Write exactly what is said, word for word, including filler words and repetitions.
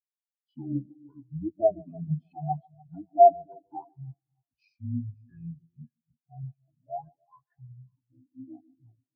So I have no problem having songs, I have no problem affecting as soon as it becomes a live action or, or you know,